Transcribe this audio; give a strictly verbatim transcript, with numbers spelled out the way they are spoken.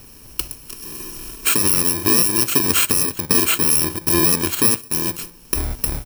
So, we're going to start the bass line, and then the fourth beat.